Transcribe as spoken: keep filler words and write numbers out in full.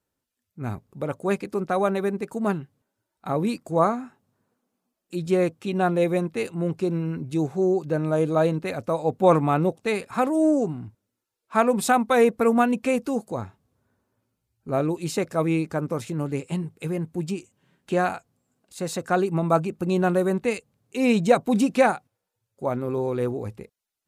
Nah, bara kueh kitun tawan lewente kuman. Awi kuah ije kinan lewente mungkin juhu dan lain-lain te atau opor manuk te harum. Harum sampai perumahan ike itu kuah. Lalu ise kawi kantor sinode en ewen puji kia sesekali membagi penginan lewente. Ija puji kia. Kuah nulu lewu ete.